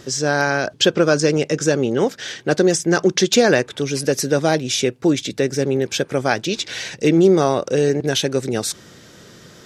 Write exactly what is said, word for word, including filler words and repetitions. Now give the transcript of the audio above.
za przeprowadzenie egzaminów. Natomiast nauczyciele, którzy zdecydowali się pójść i te egzaminy przeprowadzić, mimo naszego wniosku,